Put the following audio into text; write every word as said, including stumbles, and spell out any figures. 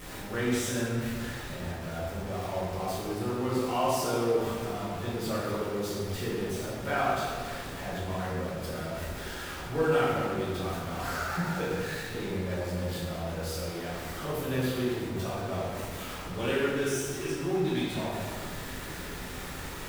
racing, and uh, about all the possibilities. There was also, um, in this article, there was some tidbits about Hajimari, but uh, we're not going to really talk about anything that was mentioned on this. So yeah, hopefully next week we can talk about whatever this is going to be talking about.